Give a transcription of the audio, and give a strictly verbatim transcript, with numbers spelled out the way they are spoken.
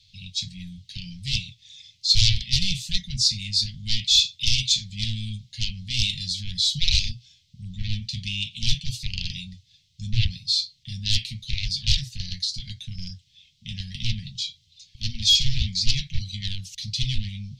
H of u comma v. So any frequencies at which h of u comma v is very small, we're going to be amplifying the noise, and that can cause artifacts to occur in our image. I'm going to show an example here of continuing